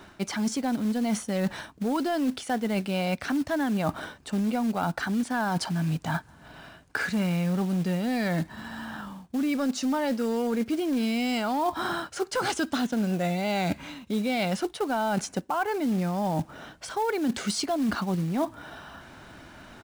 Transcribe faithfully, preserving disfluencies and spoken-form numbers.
장시간 운전했을 모든 기사들에게 감탄하며 존경과 감사 전합니다. 그래, 여러분들. 우리 이번 주말에도 우리 피디님, 어, 속초 가셨다 하셨는데, 이게 속초가 진짜 빠르면요, 서울이면 두 시간 가거든요?